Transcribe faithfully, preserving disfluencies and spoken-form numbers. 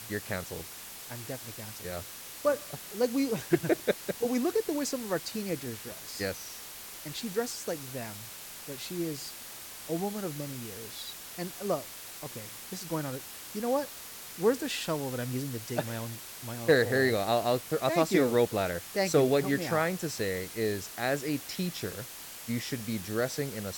you're canceled. I'm definitely canceled. Yeah. But like we, but we look at the way some of our teenagers dress. Yes. And she dresses like them, but she is a woman of many years. And look, okay, this is going on. You know what? Where's the shovel that I'm using to dig my own my own? Here, hole? Here you go. I'll I'll, th- I'll toss you. you a rope ladder. Thank so you. what Help you're trying out. to say is, as a teacher, you should be dressing in a